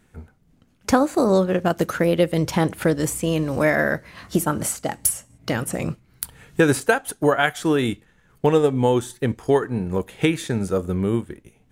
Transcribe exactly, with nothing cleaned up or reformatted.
Tell us a little bit about the creative intent for the scene where he's on the steps dancing. Yeah, the steps were actually one of the most important locations of the movie.